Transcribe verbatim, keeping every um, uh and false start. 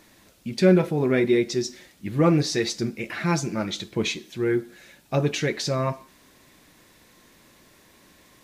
You turned off all the radiators, you've run the system, it hasn't managed to push it through. Other tricks are